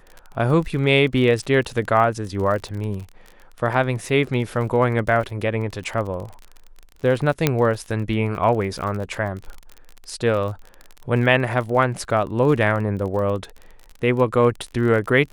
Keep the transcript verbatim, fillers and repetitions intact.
I hope you may be as dear to the gods as you are to me, for having saved me from going about and getting into trouble. There's nothing worse than being always on the tramp. Still, when men have once got low down in the world, they will go t- through a great